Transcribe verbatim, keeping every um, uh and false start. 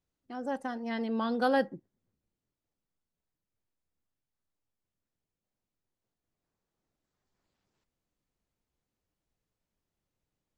Ya zaten yani mangala